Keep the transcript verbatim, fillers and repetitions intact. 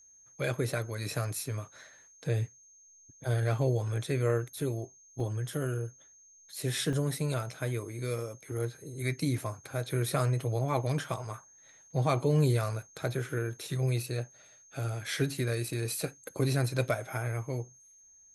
我也会下国际象棋嘛。对，嗯，然后我们这边儿就我们这儿，其实市中心啊，它有一个，比如说一个地方，它就是像那种文化广场嘛，文化宫一样的，它就是提供一些呃实体的一些象国际象棋的摆盘，然后